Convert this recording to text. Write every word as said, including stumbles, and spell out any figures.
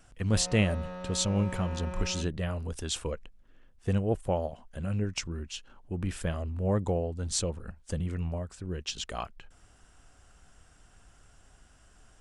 It must stand till someone comes and pushes it down with his foot. Then it will fall, and under its roots will be found more gold and silver than even Mark the Rich has got.